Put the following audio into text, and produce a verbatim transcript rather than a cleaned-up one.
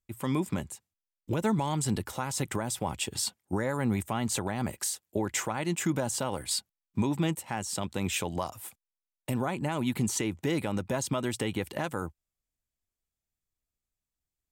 from movement. Whether mom's into classic dress watches, rare and refined ceramics, or tried and true bestsellers, Movement has something she'll love. And right now you can save big on the best Mother's Day gift ever